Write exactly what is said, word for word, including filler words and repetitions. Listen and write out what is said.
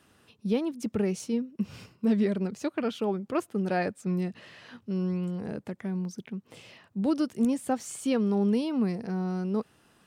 Я не в депрессии, наверное, все хорошо, просто нравится мне м, такая музыка. Будут не совсем ноунеймы, э, но